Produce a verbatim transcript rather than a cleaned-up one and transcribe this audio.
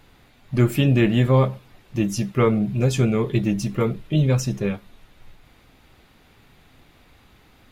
Dauphine délivre des diplômes nationaux et des diplômes universitaires.